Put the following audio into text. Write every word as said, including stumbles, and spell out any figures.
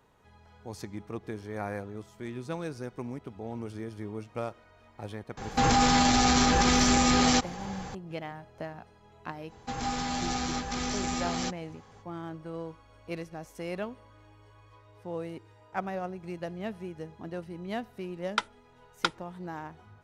conseguir proteger a ela e os filhos. É um exemplo muito bom nos dias de hoje para a gente apreciar. Eternamente grata à equipe da Unimed. Quando eles nasceram, foi a maior alegria da minha vida, onde eu vi minha filha se tornar